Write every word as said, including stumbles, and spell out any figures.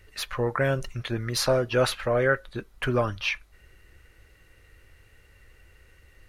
is programmed into the missile just prior to, to launch.